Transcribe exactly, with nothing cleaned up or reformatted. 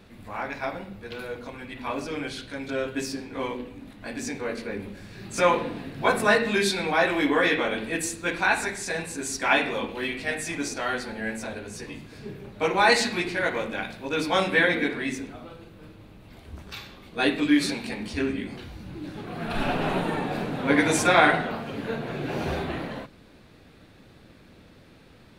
Frage haben, bitte kommen in die Pause und ich könnte ein bisschen, oh, ein bisschen Deutsch reden. So, what's light pollution and why do we worry about it? It's the classic sense is sky glow, where you can't see the stars when you're inside of a city. But why should we care about that? Well, there's one very good reason. Light pollution can kill you. Look at the star.